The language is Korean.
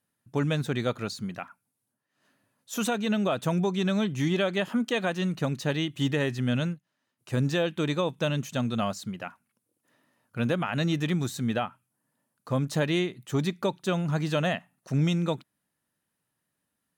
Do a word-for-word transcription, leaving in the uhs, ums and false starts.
볼멘 소리가 그렇습니다. 수사 기능과 정보 기능을 유일하게 함께 가진 경찰이 비대해지면은 견제할 도리가 없다는 주장도 나왔습니다. 그런데 많은 이들이 묻습니다. 검찰이 조직 걱정하기 전에 국민 걱정